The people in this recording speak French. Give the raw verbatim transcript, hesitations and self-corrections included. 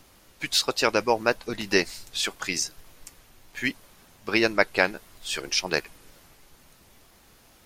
Putz retire d'abord Matt Holliday, surprise, puis Brian McCann sur une chandelle.